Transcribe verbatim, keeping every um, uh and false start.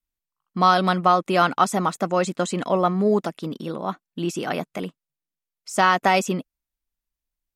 Maailmanvaltiaan asemasta voisi tosin olla muutakin iloa, Lisi ajatteli. Säätäisin